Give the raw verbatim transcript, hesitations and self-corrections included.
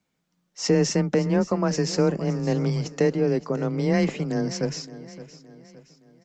Se desempeñó como asesor en el Ministerio de Economía y Finanzas.